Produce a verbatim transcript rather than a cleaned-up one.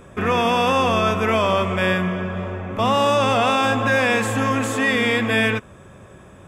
Πρόδρομεν, πάντες σου συνερθούν.